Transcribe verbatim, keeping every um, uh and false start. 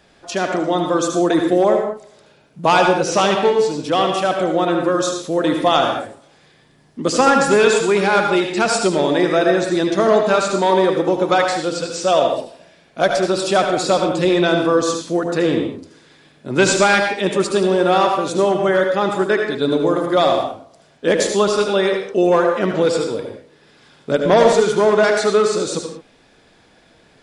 Chapter one, verse forty-four, by the disciples in John chapter one and verse forty-five. Besides this, we have the testimony, that is, the internal testimony of the book of Exodus itself. Exodus chapter seventeen and verse fourteen. And this fact, interestingly enough, is nowhere contradicted in the Word of God, explicitly or implicitly. That Moses wrote Exodus is